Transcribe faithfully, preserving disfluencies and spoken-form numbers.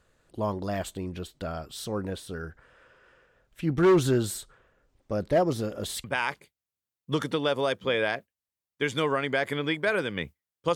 long-lasting, just uh, soreness or a few bruises. But that was a, a... Back. Look at the level I played at. There's no running back in the league better than me.